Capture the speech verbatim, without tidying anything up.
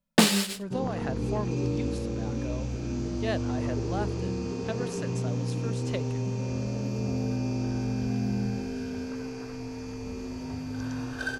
For though I had formerly used tobacco, yet I had left it ever since I was first taken.